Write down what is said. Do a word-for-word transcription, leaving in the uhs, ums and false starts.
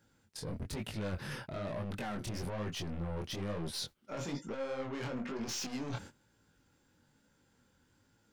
So in particular uh, on guarantees of origin or G Os? I think uh, we haven't really seen